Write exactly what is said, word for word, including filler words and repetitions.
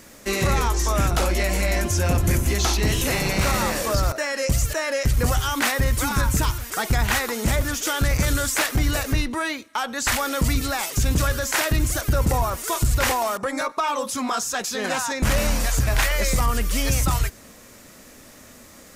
Throw your hands up if your shit is steady, steady. Then where I'm headed to the top, like a heading. Haters trying to intercept me, let me breathe. I just wanna relax, enjoy the setting, set the bar, fuck the bar, bring a bottle to my section. Yes indeed, yes, indeed. It's on again. It's on again.